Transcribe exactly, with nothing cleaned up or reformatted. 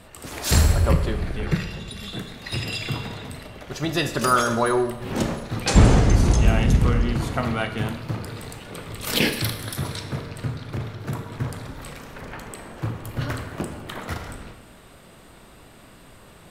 Back up two. Yeah. Which means insta burn, boyo. Yeah, he's put, he's coming back in.